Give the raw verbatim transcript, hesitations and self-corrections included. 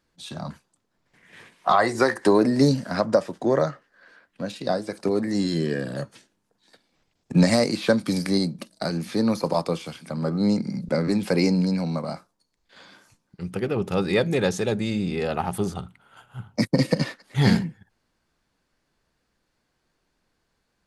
ماشي يا عم. عايزك تقول لي، هبدأ في الكورة. ماشي، عايزك تقول لي آه، نهائي الشامبيونز ليج ألفين وسبعتاشر كان ما بين ما بين فريقين، مين هم بقى؟ انت كده بتهزر يا ابني، الاسئله دي انا حافظها.